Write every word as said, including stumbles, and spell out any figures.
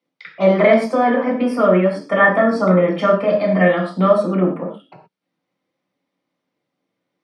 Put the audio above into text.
El resto de los episodios tratan sobre el choque entre los dos grupos.